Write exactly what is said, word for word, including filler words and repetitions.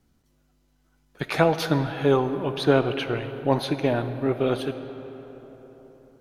The Calton Hill Observatory once again reverted